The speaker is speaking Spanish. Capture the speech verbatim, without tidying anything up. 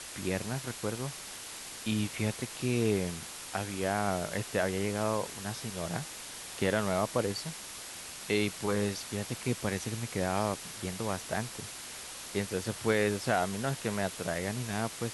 piernas, recuerdo. Y fíjate que había, este, había llegado una señora que era nueva, parece. Y pues fíjate que parece que me quedaba viendo bastante. Y entonces pues, o sea, a mí no es que me atraiga ni nada, pues